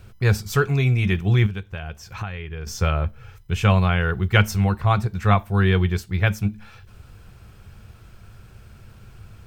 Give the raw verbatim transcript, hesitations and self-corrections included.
yes, certainly needed. We'll leave it at that. Hiatus. Uh, Michelle and I are. We've got some more content to drop for you. We just we had some